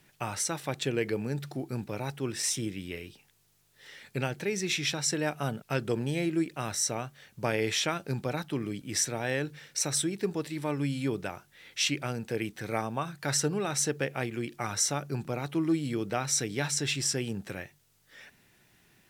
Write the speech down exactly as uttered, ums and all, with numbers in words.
Asa face legământ cu împăratul Siriei. În al treizeci și șaselea an al domniei lui Asa, Baeșa, împăratul lui Israel, s-a suit împotriva lui Iuda și a întărit Rama ca să nu lase pe ai lui Asa, împăratul lui Iuda, să iasă și să intre.